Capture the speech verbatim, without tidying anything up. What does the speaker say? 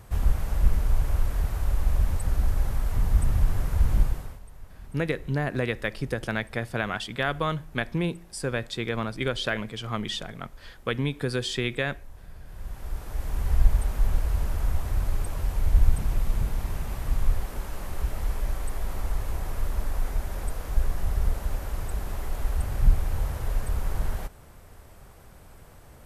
Ne, ne legyetek hitetlenekkel felemás igában, mert mi szövetsége van az igazságnak és a hamisságnak? Vagy mi közössége